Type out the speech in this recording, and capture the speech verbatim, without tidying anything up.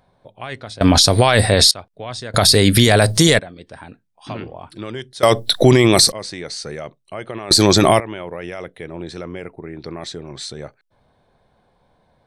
aikaisemmassa vaiheessa, kun asiakas ei vielä tiedä, mitä hän haluaa. No nyt sä oot kuningas asiassa ja aikanaan silloin sen armeijauran jälkeen olin siellä Mercury Internationalissa ja